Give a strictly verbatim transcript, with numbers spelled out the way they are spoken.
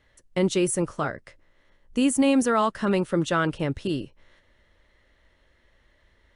and Jason Clarke. These names are all coming from John Campea.